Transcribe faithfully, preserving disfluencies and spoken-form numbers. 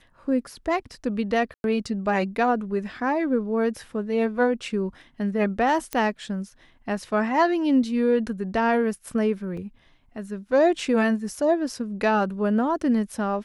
who expect to be decorated by God with high rewards for their virtue and their best actions, as for having endured the direst slavery, as the virtue and the service of God were not in itself